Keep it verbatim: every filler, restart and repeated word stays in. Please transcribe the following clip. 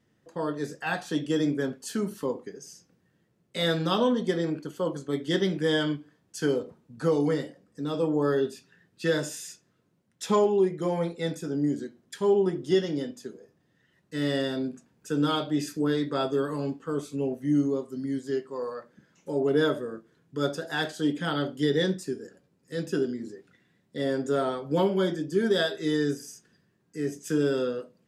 part is actually getting them to focus. And not only getting them to focus, but getting them to go in. In other words, just totally going into the music, totally getting into it. And to not be swayed by their own personal view of the music or or whatever, but to actually kind of get into that, into the music. And uh, one way to do that is is to